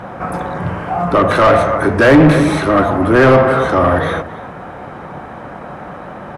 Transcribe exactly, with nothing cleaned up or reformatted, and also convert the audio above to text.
Dat ik graag denk, graag ontwerp, graag